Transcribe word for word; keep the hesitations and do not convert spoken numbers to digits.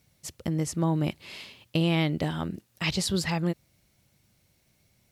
in this moment. And um, I just was having